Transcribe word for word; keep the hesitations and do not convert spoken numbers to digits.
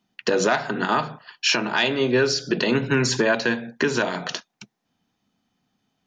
Der Sache nach schon einiges Bedenkenswerte gesagt.